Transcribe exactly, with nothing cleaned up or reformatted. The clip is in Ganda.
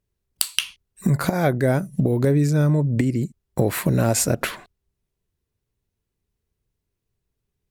Nkaaga bw'ogabizaamu bbiri ofuna asatu.